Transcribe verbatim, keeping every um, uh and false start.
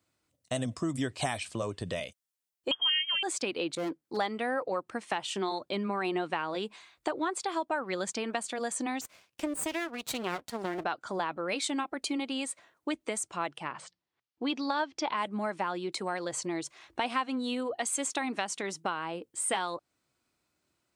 and improve your cash flow today. If you're a real estate agent, lender, or professional in Moreno Valley that wants to help our real estate investor listeners, consider reaching out to learn about collaboration opportunities with this podcast. We'd love to add more value to our listeners by having you assist our investors buy, sell,